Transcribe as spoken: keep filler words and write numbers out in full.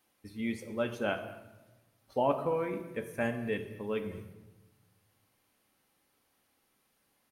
His views allege that Plockhoy defended polygamy.